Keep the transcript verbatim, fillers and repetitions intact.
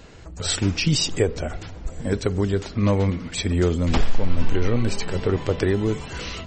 Случись это, это будет новым серьезным витком напряженности, который потребует